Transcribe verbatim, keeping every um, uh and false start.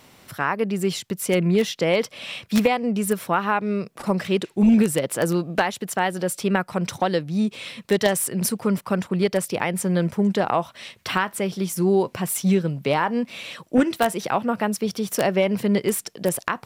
Frage, die sich speziell mir stellt. Wie werden diese Vorhaben konkret umgesetzt? Also beispielsweise das Thema Kontrolle. Wie wird das in Zukunft kontrolliert, dass die einzelnen Punkte auch tatsächlich so passieren werden? Und was ich auch noch ganz wichtig zu erwähnen finde, ist das Abkommen